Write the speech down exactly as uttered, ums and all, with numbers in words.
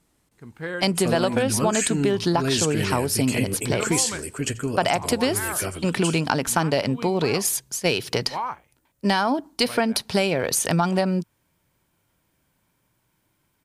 And developers wanted to build luxury housing in its place. But activists, including Alexander and Boris, saved it. Now, different players, among them